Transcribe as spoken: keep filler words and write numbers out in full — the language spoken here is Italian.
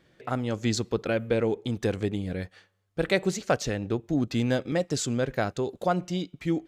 a mio avviso potrebbero intervenire, perché così facendo Putin mette sul mercato quanti più